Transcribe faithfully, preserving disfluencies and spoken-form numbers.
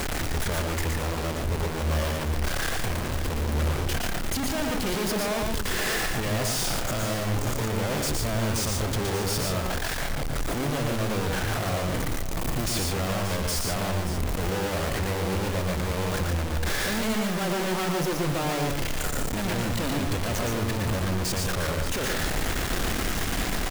Do you find potatoes at all? Yes. Um, we've also planted some potatoes. Uh, we have another um, piece of ground that's down below our road, we live on the road. And by the way, how does it divide? That's how we're doing it in the same car. Sure.